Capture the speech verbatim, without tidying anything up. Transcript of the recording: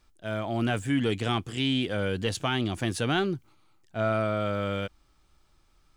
Euh, on a vu le Grand Prix euh, d'Espagne en fin de semaine. Euh,